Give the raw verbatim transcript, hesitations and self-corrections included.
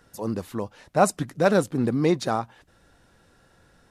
on the floor. That's that has been the major